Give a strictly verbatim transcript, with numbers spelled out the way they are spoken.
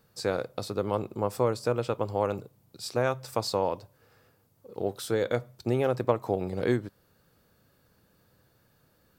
Så, alltså där man, man föreställer sig att man har en slät fasad och så är öppningarna till balkongerna ut.